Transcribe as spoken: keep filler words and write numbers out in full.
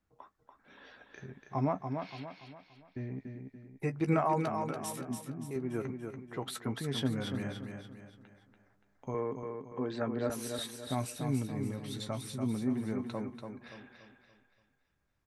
Ama e, tedbirini aldığımda istediğimi yiyebiliyorum. Çok sıkıntı yaşamıyorum yani. O, o yüzden biraz şanslıyım mı diyeyim yoksa şanssız mı diyeyim bilmiyorum. Tam